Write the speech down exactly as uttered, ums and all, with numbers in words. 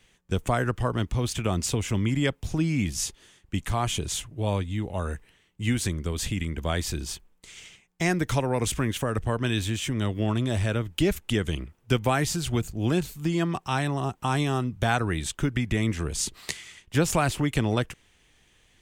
The fire department posted on social media, please be cautious while you are using those heating devices. And the Colorado Springs Fire Department is issuing a warning ahead of gift giving. Devices with lithium-ion batteries could be dangerous. Just last week, an electric